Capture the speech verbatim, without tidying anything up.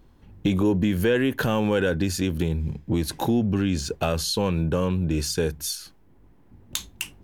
E go be very calm weather this evening with cool breeze as sun don dey set.